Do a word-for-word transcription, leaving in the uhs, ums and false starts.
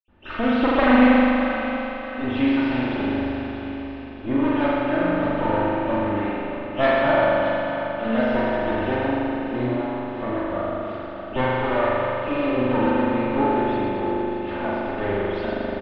Who's the friend? And Jesus answered them, you would have no authority over me at all, unless it had been given you from above. Therefore, he who delivered me over to you has the greater sin.